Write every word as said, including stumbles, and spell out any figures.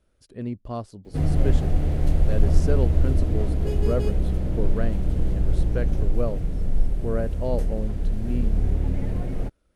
any possible suspicion that his settled principles of reverence for rank and respect for wealth were at all owing to me.